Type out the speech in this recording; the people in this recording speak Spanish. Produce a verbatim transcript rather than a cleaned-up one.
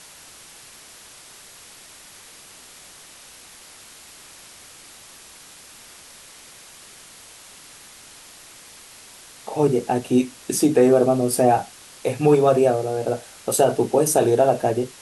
Oye, aquí sí te digo, hermano, o sea, es muy variado, la verdad. O sea, tú puedes salir a la calle.